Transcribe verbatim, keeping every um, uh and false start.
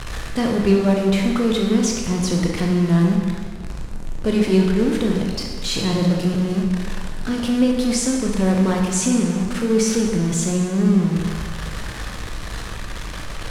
That would be running too great a risk, answered the cunning nun. But if you approved of it, she added, looking at me, I can make you sup with her at my casino, for we sleep in the same room.